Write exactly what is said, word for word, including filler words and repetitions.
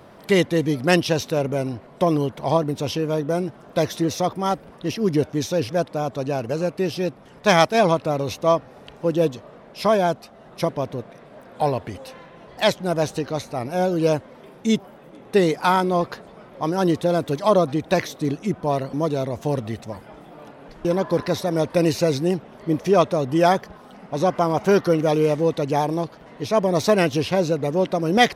Két évig Manchesterben tanult a harmincas években textil szakmát, és úgy jött vissza, és vette át a gyár vezetését, tehát elhatározta, hogy egy saját csapatot alapít. Ezt nevezték aztán el, ugye I T A-nak, ami annyit jelent, hogy Aradi Textilipar magyarra fordítva. Én akkor kezdtem el teniszezni, mint fiatal diák, az apám a főkönyvelője volt a gyárnak, és abban a szerencsés helyzetben voltam, hogy meg